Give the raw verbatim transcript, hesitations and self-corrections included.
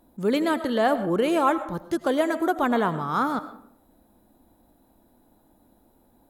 வெளிநாட்டுல ஒரே ஆள் பத்து கல்யாணம் கூட பண்ணலாமா?